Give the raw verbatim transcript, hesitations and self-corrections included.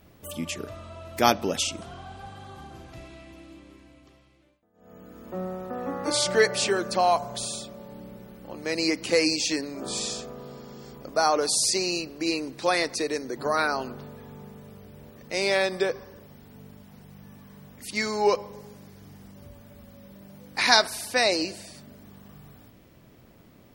future. God bless you. The scripture talks on many occasions about a seed being planted in the ground. And if you have faith,